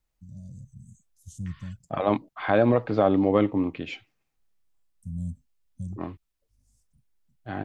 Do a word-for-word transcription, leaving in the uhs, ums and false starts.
يعني في الشغل بتاعك؟ على حاليا مركز على الموبايل كوميونيكيشن. تمام. حلو. يعني